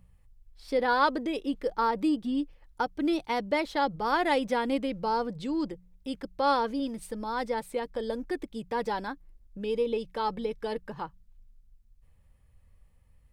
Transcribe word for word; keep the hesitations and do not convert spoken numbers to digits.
शराब दे इक आदी गी अपने ऐबै शा बाह्‌र आई जाने दे बावजूद इक भावहीन समाज आसेआ कलंकत कीता जाना मेरे लेई काबले करक हा।